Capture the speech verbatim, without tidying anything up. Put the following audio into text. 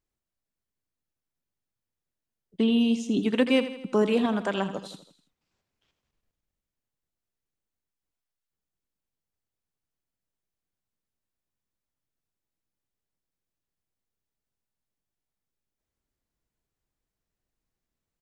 Sí, sí, yo creo que podrías anotar las dos.